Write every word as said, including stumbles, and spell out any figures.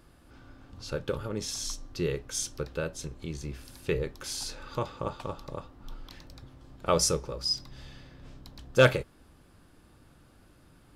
So I don't have any sticks, but that's an easy fix. Ha ha ha ha. I was so close. Okay.